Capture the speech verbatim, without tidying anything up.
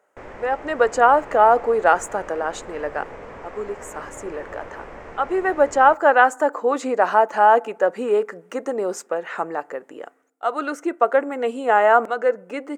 वह अपने बचाव का कोई रास्ता तलाशने लगा। अबुल एक साहसी लड़का था। अभी वह बचाव का रास्ता खोज ही रहा था कि तभी एक गिद्ध ने उस पर हमला कर दिया। अबुल उसकी पकड़ में नहीं आया, मगर गिद्ध